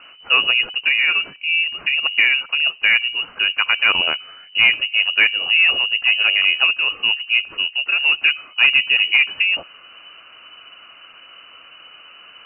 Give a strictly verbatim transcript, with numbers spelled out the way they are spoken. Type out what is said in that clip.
So we used to use the use for your third was the Tamatama. If the game third is here, so the thing I really have to look into. I did